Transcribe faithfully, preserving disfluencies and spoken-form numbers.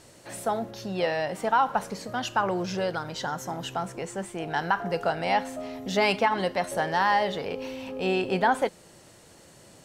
Son qui, euh, c'est rare parce que souvent je parle au jeu dans mes chansons. Je pense que ça, c'est ma marque de commerce. J'incarne le personnage et, et, et dans cette